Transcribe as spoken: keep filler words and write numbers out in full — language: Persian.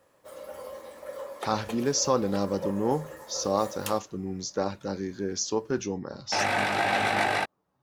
تحویل سال نود و نه ساعت هفت و نوزده دقیقه صبح جمعه است.